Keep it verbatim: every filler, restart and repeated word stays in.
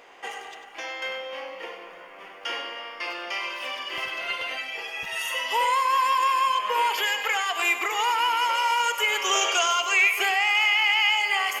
Боже, правий брод від лукавий.